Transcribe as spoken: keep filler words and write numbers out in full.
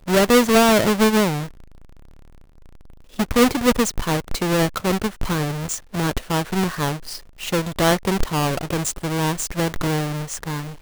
The others lie over there." He pointed with his pipe to where a clump of pines, not far from the house, showed dark and tall against the last red glow in the sky.